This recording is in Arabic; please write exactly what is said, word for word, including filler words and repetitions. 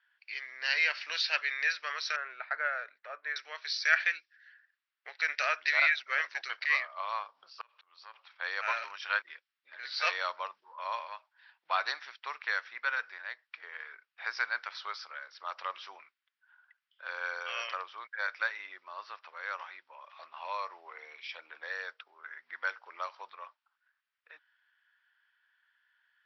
ان هي فلوسها بالنسبة مثلا لحاجة تقضي اسبوع في الساحل ممكن تقضي لا، فيه اسبوعين في ممكن تبقى تركيا. اه بالظبط بالظبط، فهي برضو آه مش غالية يعني، بالظبط. فهي برضو اه اه وبعدين في في تركيا في بلد هناك، آه، تحس ان انت في سويسرا، يعني اسمها طرابزون. آه، اه طرابزون دي هتلاقي مناظر طبيعية رهيبة، انهار وشلالات وجبال كلها خضرة.